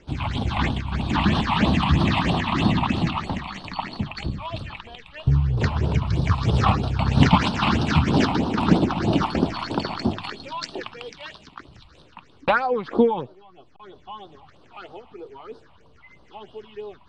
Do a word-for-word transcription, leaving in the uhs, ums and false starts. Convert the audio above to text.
That was cool. I'm hoping it was. What are you doing?